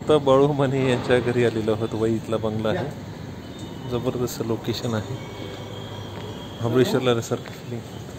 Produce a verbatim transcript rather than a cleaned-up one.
तर बाळू माने यांच्या घरी आलेलो आहोत. वही इथला बंगला आहे, जबरदस्त लोकेशन आहे, महाबळेश्वरला सारखं फिलिंग.